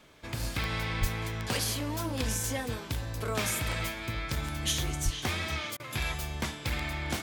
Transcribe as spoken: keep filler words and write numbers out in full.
Почему нельзя нам просто жить?